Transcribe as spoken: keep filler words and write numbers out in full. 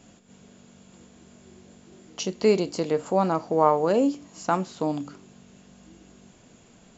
четыре телефона хуавей самсунг